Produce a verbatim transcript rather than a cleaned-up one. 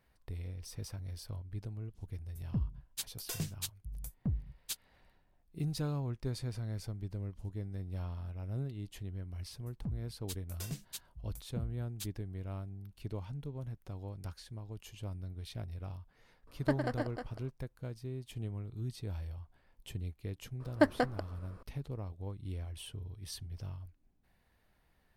내 세상에서 믿음을 보겠느냐 하셨습니다. 인자가 올 때 세상에서 믿음을 보겠느냐라는 이 주님의 말씀을 통해서 우리는 어쩌면 믿음이란 기도 한두 번 했다고 낙심하고 주저앉는 것이 아니라 기도 응답을 받을 때까지 주님을 의지하여 주님께 중단 없이 나아가는 태도라고 이해할 수 있습니다.